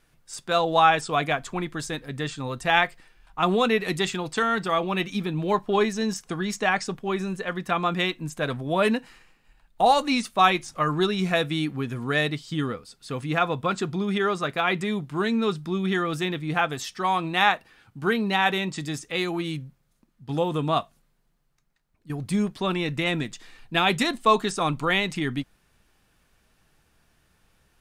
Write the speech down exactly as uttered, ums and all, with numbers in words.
spell-wise, so I got twenty percent additional attack. I wanted additional turns, or I wanted even more poisons, three stacks of poisons every time I'm hit instead of one. All these fights are really heavy with red heroes. So if you have a bunch of blue heroes like I do, bring those blue heroes in. If you have a strong Nat, bring Nat in to just AoE blow them up. You'll do plenty of damage. Now I did focus on Brand here because